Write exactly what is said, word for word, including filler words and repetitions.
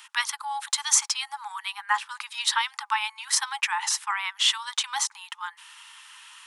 Better go over to the city in the morning, and that will give you time to buy a new summer dress, for I am sure that you must need one.